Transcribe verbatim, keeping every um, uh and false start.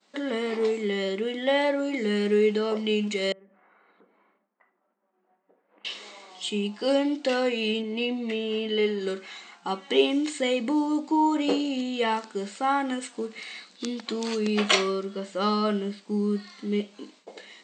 Leroy, Leroy, Leroy, Leroy Domninger. Și cântă inimile lor, aprinse-i bucuria că s-a născut Mântuitor, că s-a născut